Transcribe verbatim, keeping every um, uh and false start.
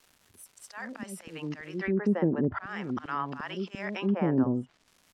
Start by saving thirty-three percent with Prime on all body care and candles.